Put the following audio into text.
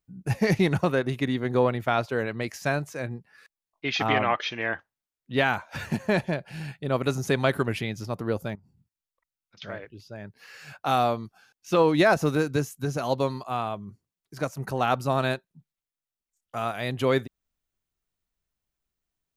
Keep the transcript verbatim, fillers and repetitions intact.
you know, that he could even go any faster, and it makes sense. And he should be um, an auctioneer. Yeah. You know, if it doesn't say Micro Machines, it's not the real thing. That's right. right. Just saying. Um, so yeah, so th this, this album, um, it's got some collabs on it. Uh, I enjoy the